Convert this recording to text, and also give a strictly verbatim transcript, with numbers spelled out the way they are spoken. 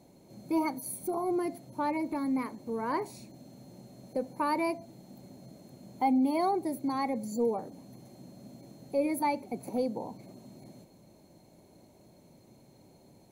They have so much product on that brush. The product, a nail does not absorb. It is like a table.